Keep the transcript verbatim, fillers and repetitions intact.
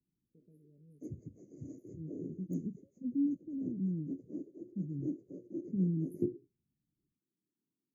わかるよね。うん、だから、初めからもう、多分、そうなんです。